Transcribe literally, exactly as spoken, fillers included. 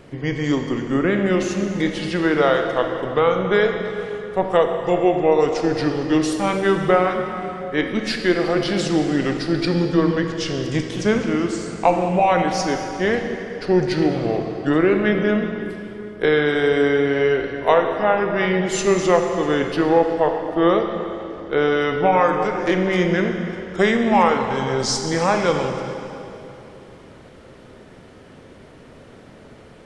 Bir yıldır göremiyorsun, geçici velayet hakkı bende. Fakat baba bana çocuğumu göstermiyor. Ben e, üç kere haciz yoluyla çocuğumu görmek için gittim. Ama maalesef ki çocuğumu göremedim. E, Alper Bey'in söz hakkı ve cevap hakkı e, vardır eminim. Kayınvalideniz Nihal Hanım